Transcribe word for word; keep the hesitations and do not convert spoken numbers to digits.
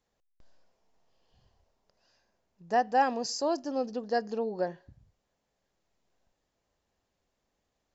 да да мы созданы друг для друга